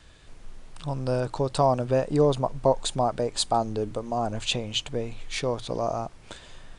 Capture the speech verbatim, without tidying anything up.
on the Cortana bit. Yours box might be expanded, but mine have changed to be shorter like that.